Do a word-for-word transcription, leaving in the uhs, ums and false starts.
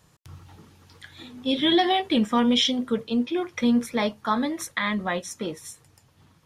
Irrelevant information could include things like comments and white space.